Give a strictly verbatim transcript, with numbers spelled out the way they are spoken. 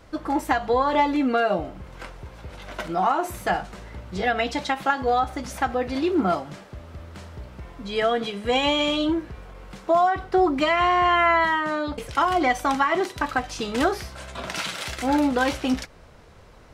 Com sabor a limão. Nossa, geralmente a tia Flá gosta de sabor de limão. De onde vem? Portugal! Olha, são vários pacotinhos. Um, dois, tem